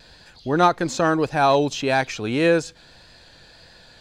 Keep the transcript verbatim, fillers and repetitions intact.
We're not concerned with how old she actually is.